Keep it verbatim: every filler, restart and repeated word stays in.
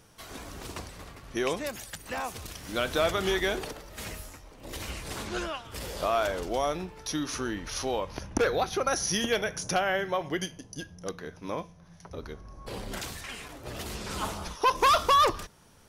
Heal. Tim, now. You gonna die by me again? Alright, one, two, three, four. Wait, watch when I see you next time. I'm with you. Okay, no? Okay.